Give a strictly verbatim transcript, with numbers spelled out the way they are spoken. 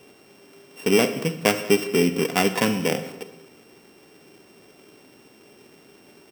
Select the fastest way to icon left.